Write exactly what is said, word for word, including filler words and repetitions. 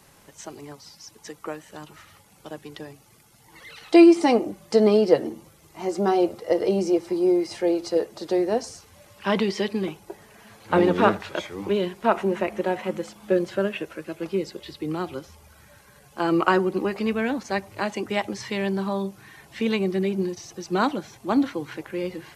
it's something else. It's a growth out of what I've been doing. Do you think Dunedin has made it easier for you three to, to do this? I do, certainly. I mean, yeah, apart, uh, sure. yeah, apart from the fact that I've had this Burns Fellowship for a couple of years, which has been marvellous, um, I wouldn't work anywhere else. I, I think the atmosphere and the whole feeling in Dunedin is, is marvellous, wonderful for creative